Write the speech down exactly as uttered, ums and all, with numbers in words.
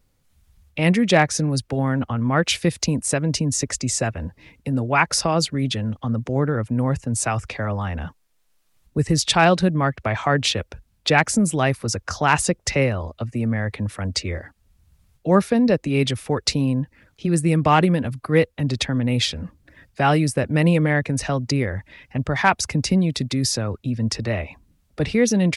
Andrew Jackson was born on March fifteenth, seventeen sixty-seven, in the Waxhaws region on the border of North and South Carolina. With his childhood marked by hardship, Jackson's life was a classic tale of the American frontier. Orphaned at the age of fourteen, he was the embodiment of grit and determination, values that many Americans held dear and perhaps continue to do so even today. But here's an